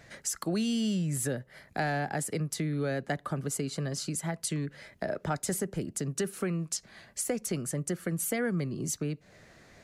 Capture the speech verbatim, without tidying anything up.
squeeze uh, us into uh, that conversation, as she's had to uh, participate in different settings and different ceremonies where